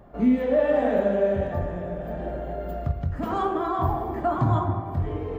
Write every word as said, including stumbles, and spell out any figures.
Yeah. Come on, come on.